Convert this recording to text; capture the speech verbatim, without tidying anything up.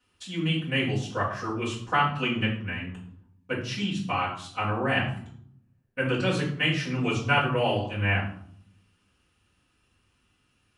Its unique naval structure was promptly nicknamed a cheese box on a raft, and the designation was not at all inapt.